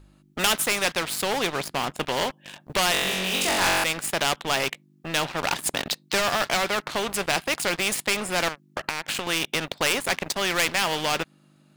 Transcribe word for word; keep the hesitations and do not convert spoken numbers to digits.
I'm not saying that they're solely responsible, but you need to have things set up like no harassment. There are, are there codes of ethics? Are these things that are actually in place? I can tell you right now, a lot of